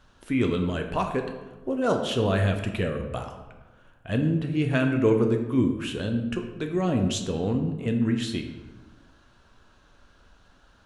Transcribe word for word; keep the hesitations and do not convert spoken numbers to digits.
Feel in my pocket. What else shall I have to care about?" And he handed over the goose and took the grindstone in receipt.